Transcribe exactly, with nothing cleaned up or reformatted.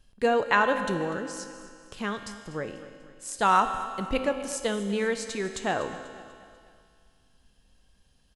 Go out of doors, count three. Stop and pick up the stone nearest to your toe.